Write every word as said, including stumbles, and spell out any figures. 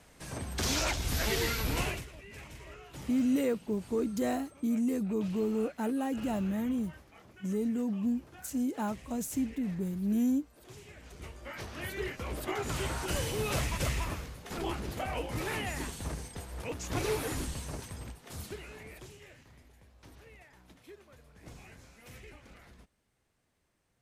Ilé kòkó jẹ́ ilé gogoro alájà mẹ́rìnlélógún tí a kọ́ sí Dùgbẹ̀ ní